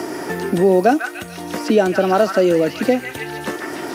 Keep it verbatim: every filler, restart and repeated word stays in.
वो होगा C answer हमारा सही होगा। ठीक है।